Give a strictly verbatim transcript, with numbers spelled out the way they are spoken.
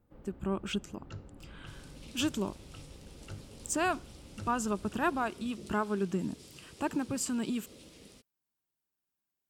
про житло. Житло – це базова потреба і право людини. Так написано і в